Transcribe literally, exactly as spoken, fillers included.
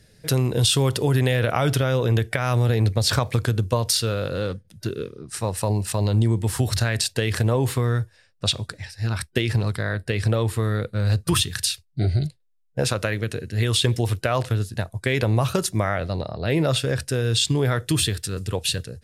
Een, een soort ordinaire uitruil in de Kamer, in het maatschappelijke debat uh, de, van, van, van een nieuwe bevoegdheid tegenover. Dat is ook echt heel erg tegen elkaar, tegenover uh, het toezicht. Mm-hmm. Ja, dus uiteindelijk werd het heel simpel vertaald. Werd het, nou, oké, okay, dan mag het, maar dan alleen als we echt uh, snoeihard toezicht uh, erop zetten.